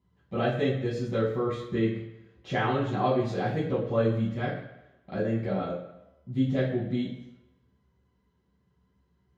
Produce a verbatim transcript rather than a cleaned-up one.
But I think this is their first big challenge. Now, obviously, I think they'll play V Tech. I think uh, V Tech will beat